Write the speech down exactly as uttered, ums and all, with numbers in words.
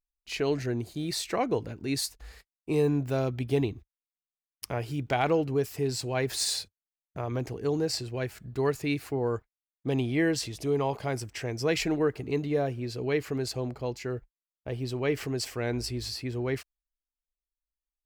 children, he struggled, at least in the beginning. Uh, he battled with his wife's uh, mental illness, his wife Dorothy, for many years. He's doing all kinds of translation work in India. He's away from his home culture. Uh, he's away from his friends. He's he's away from